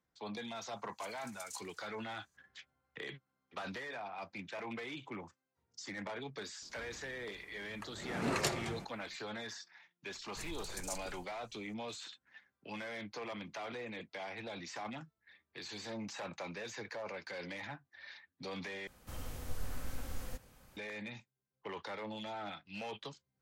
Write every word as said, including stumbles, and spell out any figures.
responden más a propaganda, a colocar una eh, bandera, a pintar un vehículo. Sin embargo, pues trece eventos sí han sido con acciones de explosivos. En la madrugada tuvimos un evento lamentable en el peaje La Lizama, eso es en Santander, cerca de Barrancabermeja, donde el E L N colocaron una moto